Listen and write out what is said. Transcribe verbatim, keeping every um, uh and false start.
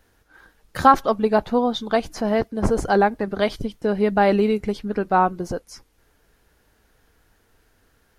Kraft obligatorischen Rechtsverhältnisses erlangt der Berechtigte hierbei lediglich mittelbaren Besitz.